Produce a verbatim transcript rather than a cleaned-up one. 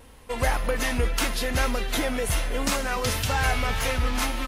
Rapper in the kitchen, I'm a chemist. And when I was five, my favorite movie